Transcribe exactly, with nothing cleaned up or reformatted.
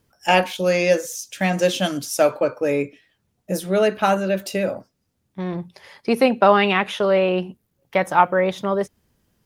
actually is transitioned so quickly is really positive too. Mm. Do you think Boeing actually gets operational this